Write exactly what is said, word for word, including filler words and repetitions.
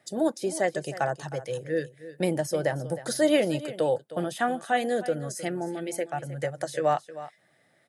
も小さい時から食べている麺だそうで、あのボックスリールに行くとこの上海ヌードルの専門の店があるので、私は